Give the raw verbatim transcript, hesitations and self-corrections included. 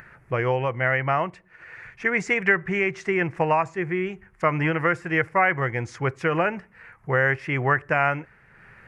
Loyola Marymount. She received her P H D in philosophy from the University of Freiburg in Switzerland, where she worked on